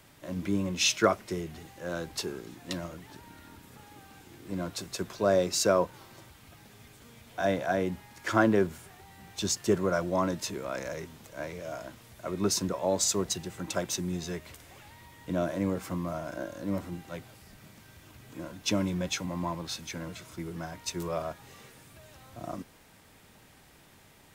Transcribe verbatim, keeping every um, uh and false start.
and being instructed uh, to, you know, you know, to, to play. So I, I kind of just did what I wanted to. I, I, I, uh, I would listen to all sorts of different types of music, you know, anywhere from, uh, anywhere from like, you know, Joni Mitchell. My mom would listen to Joni Mitchell, Fleetwood Mac, to, uh, um,